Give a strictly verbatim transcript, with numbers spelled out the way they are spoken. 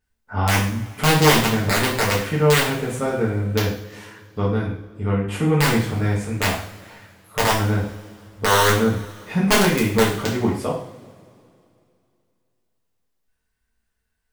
아, 평소에 그냥 낙엽보다 필요할 때 써야 되는데 너는 이걸 출근하기 전에 쓴다. 그러면은 너는 핸드백에 이걸 가지고 있어?